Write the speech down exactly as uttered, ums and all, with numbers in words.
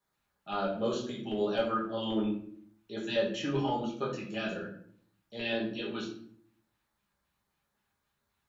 uh, most people will ever own if they had two homes put together. And it was